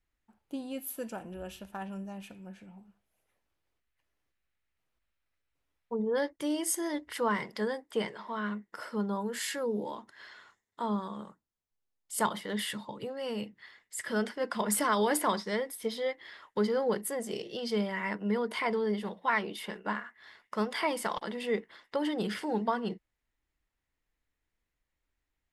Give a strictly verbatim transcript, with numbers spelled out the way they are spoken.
第一次转折是发生在什么时候？我觉得第一次转折的点的话，可能是我，呃，小学的时候，因为可能特别搞笑。我小学其实，我觉得我自己一直以来没有太多的这种话语权吧，可能太小了，就是都是你父母帮你